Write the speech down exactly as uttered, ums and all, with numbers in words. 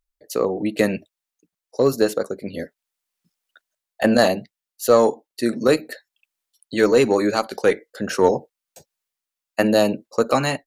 So we can close this by clicking here. And then, so to link your label, you have to click Control and then click on it